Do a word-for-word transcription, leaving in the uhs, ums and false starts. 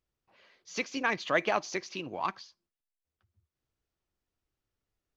sixty-nine strikeouts, sixteen walks.